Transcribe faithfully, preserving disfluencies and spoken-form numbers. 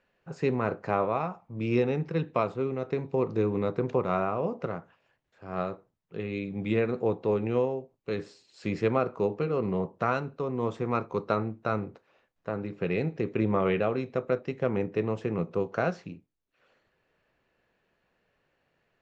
se marcaba bien entre el paso de una tempor- de una temporada a otra. O sea, eh, invierno, otoño, pues sí se marcó, pero no tanto, no se marcó tan, tan, tan diferente. Primavera ahorita prácticamente no se notó casi.